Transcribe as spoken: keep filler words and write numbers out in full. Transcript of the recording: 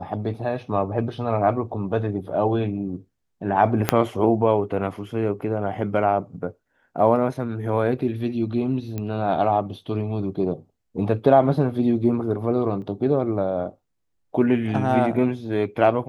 ما حبيتهاش، ما بحبش انا الالعاب الكومباتيتيف قوي، الالعاب اللي فيها صعوبه وتنافسيه وكده. انا احب العب، او انا مثلا من هواياتي الفيديو جيمز ان انا العب ستوري مود وكده. انت بتلعب مثلا فيديو جيم غير فالورانت وكده، ولا كل الفيديو انا جيمز بتلعبها